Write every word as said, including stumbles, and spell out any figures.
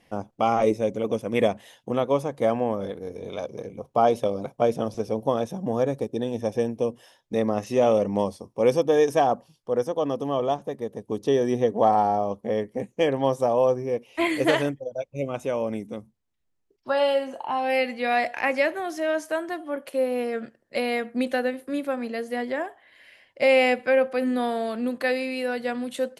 Ah, paisa y toda la cosa. Mira, una cosa que amo de, de- de la- de los paisas o de las paisas, no sé, son con esas mujeres que tienen ese acento demasiado hermoso. Por eso te, o sea, por eso cuando tú me hablaste, que te escuché, yo dije, wow, qué, qué hermosa voz. Dije, ese acento de verdad que es demasiado bonito. Pues, a ver, yo a- allá no sé bastante porque eh, mitad de mi familia es de allá, eh, pero pues no, nunca he vivido allá mucho